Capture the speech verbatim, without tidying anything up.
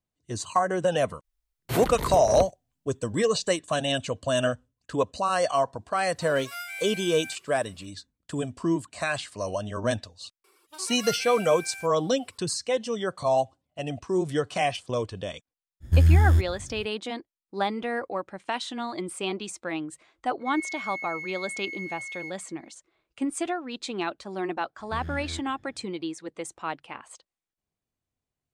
is harder than ever. Book a call with the Real Estate Financial Planner to apply our proprietary eighty-eight strategies to improve cash flow on your rentals. See the show notes for a link to schedule your call and improve your cash flow today. If you're a real estate agent, lender, or professional in Sandy Springs that wants to help our real estate investor listeners, consider reaching out to learn about collaboration opportunities with this podcast.